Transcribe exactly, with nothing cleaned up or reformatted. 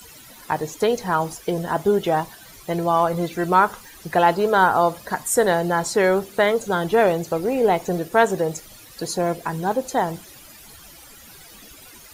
at the State House in Abuja. Meanwhile, in his remark, Galadima of Katsina, Nasiru thanked Nigerians for re-electing the president to serve another term.